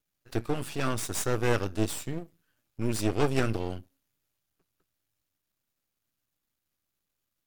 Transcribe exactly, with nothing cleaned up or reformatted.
cette confiance s'avère déçue, nous y reviendrons.